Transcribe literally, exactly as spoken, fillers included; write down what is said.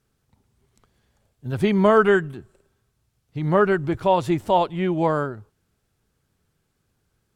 And if he murdered, he murdered because he thought you were